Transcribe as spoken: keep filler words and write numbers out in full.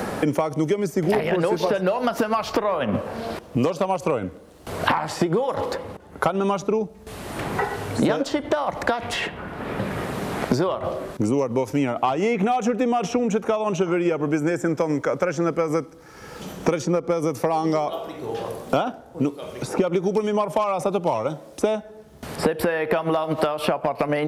Në fakt nuk jam i sigurt. Ja, nuk shënon më se mashtrojnë. Ndoshta mashtrojnë. A sigurt? Kanë me mashtru? Janë shqiptarët, kaq. Gëzuar. Gëzuar, bof mirë. A je i kënaqur ti më shumë që të ka dhënë qeveria për biznesin ton treqind e pesëdhjetë franga? Ë? Nuk s'ke apliku për mi marr fara sa të parë, pse? Sepse kam lënë tash apartament